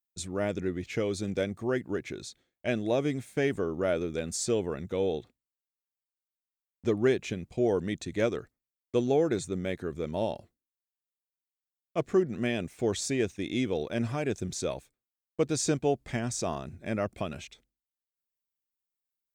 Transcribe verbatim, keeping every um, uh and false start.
is rather to be chosen than great riches, and loving favor rather than silver and gold. The rich and poor meet together. The Lord is the maker of them all. A prudent man foreseeth the evil, and hideth himself, but the simple pass on, and are punished.